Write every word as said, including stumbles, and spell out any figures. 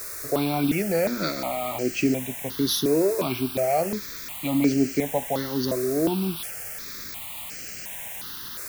acompanhar ali, né, a rotina do professor, ajudá-lo e ao mesmo tempo apoiar os alunos.